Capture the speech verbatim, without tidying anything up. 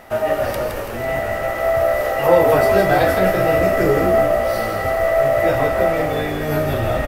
Oh, first the back side is the how come you